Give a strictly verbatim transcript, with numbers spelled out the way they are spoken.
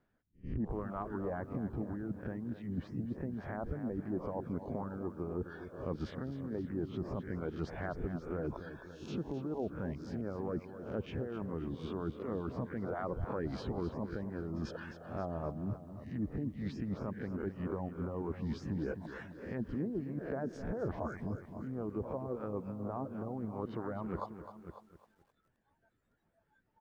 people are not reacting to weird things. You see things happen. Maybe it's off in the corner of the of the screen. Maybe it's just something that just happens. That just little things, you know, like a chair moves, or or something's out of place, or something is. Um, you think you see something, but you don't know if you see it. And to me, that's terrifying. You know, the thought of not knowing what's around the corner.